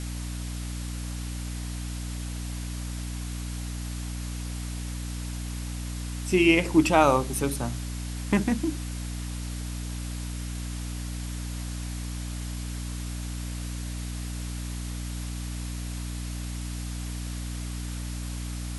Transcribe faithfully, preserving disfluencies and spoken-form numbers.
Sí, he escuchado que se usa.